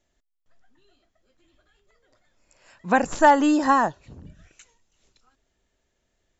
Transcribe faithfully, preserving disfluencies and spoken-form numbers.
ворса лига